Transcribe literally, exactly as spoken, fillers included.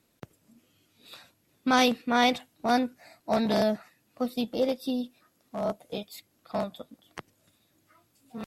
My mind went on the possibility of its contents.